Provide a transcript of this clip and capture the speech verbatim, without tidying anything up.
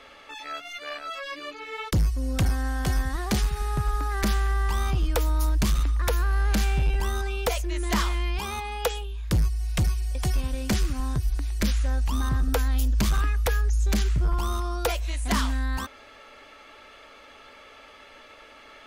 and trap music. Why won't I release Check this me? Out. It's getting rough, cause of my mind far from simple. Check this out.